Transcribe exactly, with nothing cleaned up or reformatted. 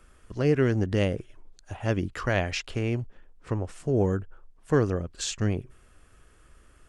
Later in the day, a heavy crash came from a ford further up the stream.